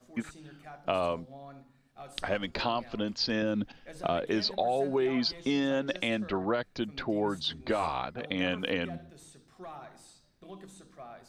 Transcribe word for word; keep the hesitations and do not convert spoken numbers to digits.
um, having confidence in, uh, is always in and directed towards God. And, and the surprise, the look of surprise.